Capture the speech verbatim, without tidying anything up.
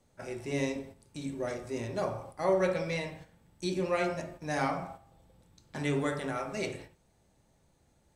and then eat right then. No, I would recommend eating right now and then working out later.